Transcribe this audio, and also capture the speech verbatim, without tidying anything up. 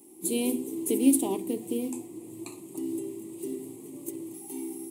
चलिए स्टार्ट करते हैं।